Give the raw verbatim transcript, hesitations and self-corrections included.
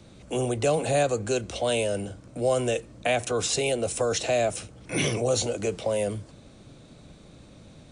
when we don't have a good plan, one that after seeing the first half wasn't a good plan,